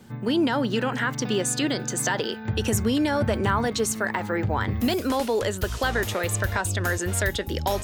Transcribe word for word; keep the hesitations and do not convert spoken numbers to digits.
We know you don't have to be a student to study, because we know that knowledge is for everyone. Mint Mobile is the clever choice for customers in search of the ultimate